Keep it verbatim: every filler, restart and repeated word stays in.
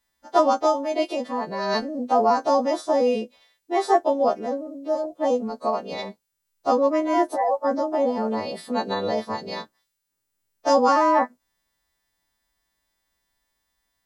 แต่ว่าโต้ไม่ได้เก่งขนาดนั้น แต่ว่าโต้ไม่เคย ไม่เคยโพรโมตเรื่อง เรื่องเพลงมาก่อนไง โต้ก็ไม่แน่ใจว่ามันต้องไปแนวไหนขนาดนั้นเลยค่ะอันเนี้ย แต่ว่า